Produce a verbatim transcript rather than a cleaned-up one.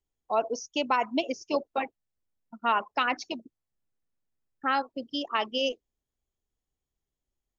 और उसके बाद में इसके ऊपर, हाँ कांच के, हाँ क्योंकि आगे,